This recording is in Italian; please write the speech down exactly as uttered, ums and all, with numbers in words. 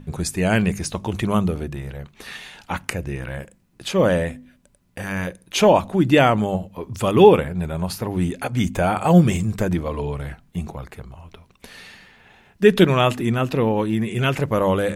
in questi anni e che sto continuando a vedere accadere, cioè eh, ciò a cui diamo valore nella nostra vita aumenta di valore in qualche modo. Detto in, un alt- in, altro, in, in altre parole,